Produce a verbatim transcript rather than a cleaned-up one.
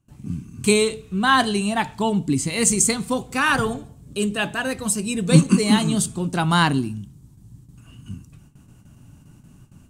que Marlin era cómplice. Es decir, se enfocaron en tratar de conseguir veinte años contra Marlin.